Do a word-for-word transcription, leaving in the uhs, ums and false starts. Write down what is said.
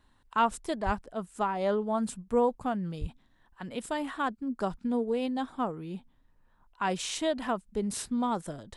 After that, a vial once broke on me, and if I hadn't gotten away in a hurry, I should have been smothered.